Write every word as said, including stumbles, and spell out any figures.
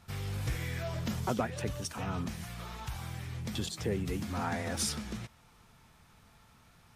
I'd like to take this time just to tell you to eat my ass.